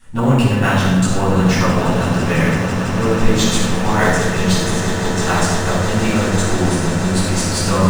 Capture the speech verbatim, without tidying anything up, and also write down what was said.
No one can imagine the toil and trouble I have to bear, nor the patience required to finish this difficult task without any other tools than a loose piece of stone.